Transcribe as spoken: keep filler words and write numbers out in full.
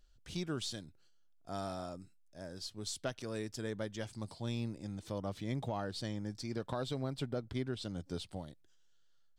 Peterson, uh, as was speculated today by Jeff McLean in the Philadelphia Inquirer, saying it's either Carson Wentz or Doug Peterson at this point.